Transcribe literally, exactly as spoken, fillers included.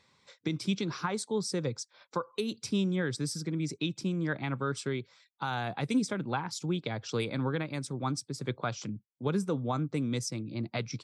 Been teaching high school civics for eighteen years. This is going to be his eighteen year anniversary. Uh, I think he started last week, actually, and we're going to answer one specific question. What is the one thing missing in education